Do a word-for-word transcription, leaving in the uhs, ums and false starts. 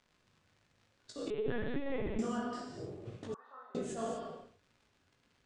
So, not posição